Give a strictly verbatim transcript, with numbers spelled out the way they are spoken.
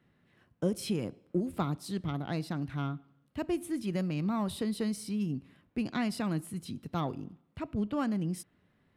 而且无法自拔地爱上他。他被自己的美貌深深吸引，并爱上了自己的倒影。他不断地凝视